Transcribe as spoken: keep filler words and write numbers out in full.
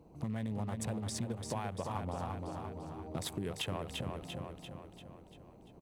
From anyone I tell them, see the fire behind my eyes. That's free of charge.